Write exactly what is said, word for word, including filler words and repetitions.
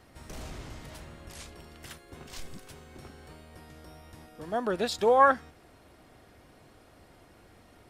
Remember this door?